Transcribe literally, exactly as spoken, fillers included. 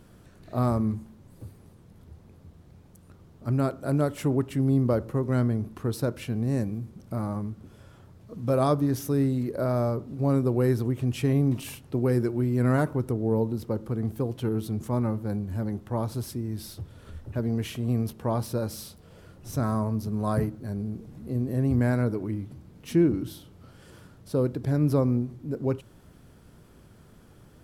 Um, I'm not, I'm not sure what you mean by programming perception in, um, but obviously uh, one of the ways that we can change the way that we interact with the world is by putting filters in front of and having processes, having machines process sounds and light and in any manner that we choose. So it depends on th- what